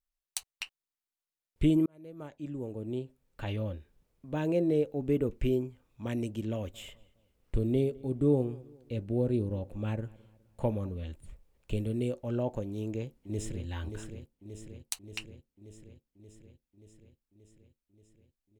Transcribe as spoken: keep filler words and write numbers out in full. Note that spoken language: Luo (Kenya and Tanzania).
piny mane ma iluongo ni Kayon. Bang'e ne obedo piny manigi loch, to ne odong' e bwo riwruok mar Commonwealth, kendo ne oloko nyinge ni Sri Lanka.